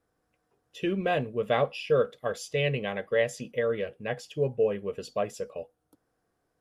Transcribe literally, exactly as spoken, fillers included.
Two men without shirt are standing on a grassy area next to a boy with his bicycle.